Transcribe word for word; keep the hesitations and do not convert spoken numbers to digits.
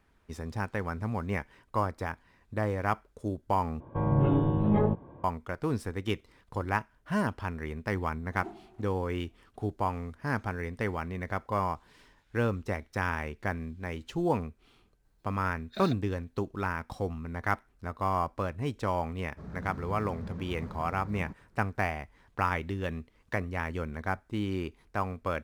มีสัญชาติไต้หวันทั้งหมดเนี่ยก็จะได้รับคูปองปองกระตุ้นเศรษฐกิจคนละ ห้าพัน เหรียญไต้หวันนะครับโดยคูปอง ห้าพัน เหรียญไต้หวันนี่นะครับก็เริ่มแจกจ่ายกันในช่วงประมาณต้นเดือนตุลาคมนะครับแล้วก็เปิดให้จองเนี่ยนะครับหรือว่าลงทะเบียนขอรับเนี่ยตั้งแต่ปลายเดือนกันยายนนะครับที่ต้องเปิด